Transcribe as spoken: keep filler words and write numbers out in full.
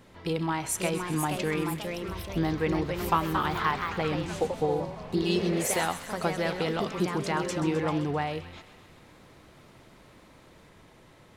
being my escape in my dream, remembering all the fun that I had playing football, believe in yourself, because there'll be a lot of people doubting you along the way.